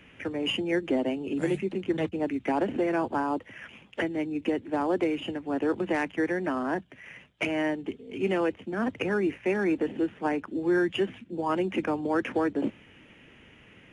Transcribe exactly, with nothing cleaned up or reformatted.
information you're getting. Even right. if you think you're making up, you've got to say it out loud, and then you get validation of whether it was accurate or not. And, you know, it's not airy-fairy. This is like we're just wanting to go more toward the